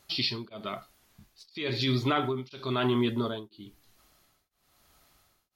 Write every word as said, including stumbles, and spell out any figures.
ci się gada, stwierdził z nagłym przekonaniem jednoręki.